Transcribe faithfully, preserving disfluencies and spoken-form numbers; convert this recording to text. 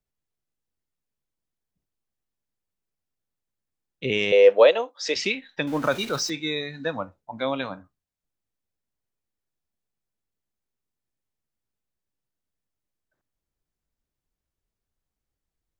Eh, bueno, sí, sí, tengo un ratito, así que démosle, pongámosle bueno.